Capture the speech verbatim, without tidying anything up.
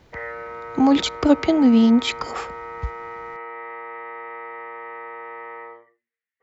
мультик про пингвинчиков